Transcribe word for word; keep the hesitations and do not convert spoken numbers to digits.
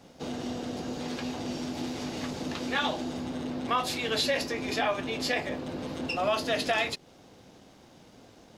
Nou, maat vierenzestig, ik zou het niet zeggen. Dat was destijds